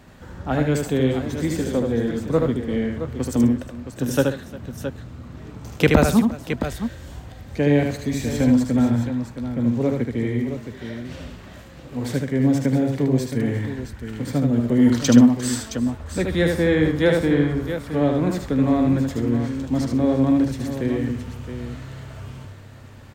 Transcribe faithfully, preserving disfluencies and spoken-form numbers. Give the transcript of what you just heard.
Eigenlijk is de justicia sobre el propio que justamente tercer. ¿Qué pasó? ¿Qué pasó? Que haya justicia, sea más que nada, con el propio que, o sea que más que nada estuvo este, usando el pollo chamacos. Sé que ya se, ya se, la denuncia, pero no han hecho, más que nada no han hecho este.